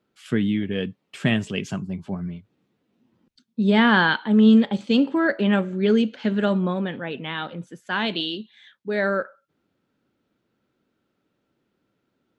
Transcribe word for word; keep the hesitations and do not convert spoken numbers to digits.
for you to translate something for me? Yeah, I mean, I think we're in a really pivotal moment right now in society where